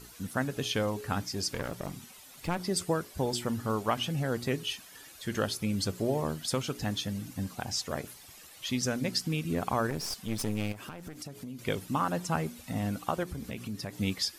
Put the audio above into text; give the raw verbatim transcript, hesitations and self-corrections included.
and friend of the show, Katya Zvereva. Katya's work pulls from her Russian heritage to address themes of war, social tension, and class strife. She's a mixed media artist using a hybrid technique of monotype and other printmaking techniques